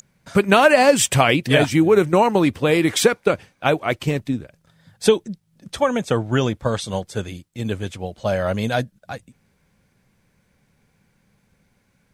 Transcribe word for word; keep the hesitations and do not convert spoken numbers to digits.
but not as tight yeah. as you would have normally played, except the, I, I can't do that. So tournaments are really personal to the individual player. I mean, I, I